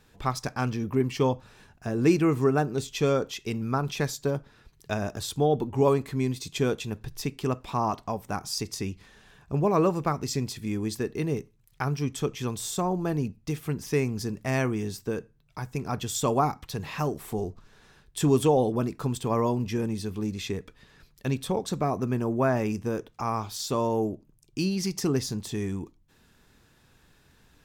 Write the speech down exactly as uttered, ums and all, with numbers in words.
Pastor Andrew Grimshaw, a leader of Relentless Church in Manchester, uh, a small but growing community church in a particular part of that city. And what I love about this interview is that in it, Andrew touches on so many different things and areas that I think are just so apt and helpful to us all when it comes to our own journeys of leadership. And he talks about them in a way that are so easy to listen to.